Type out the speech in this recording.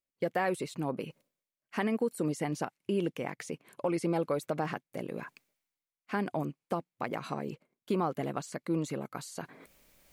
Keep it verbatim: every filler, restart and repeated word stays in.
ja täysi snobi. Hänen kutsumisensa ilkeäksi olisi melkoista vähättelyä. Hän on tappajahai kimaltelevassa kynsilakassa,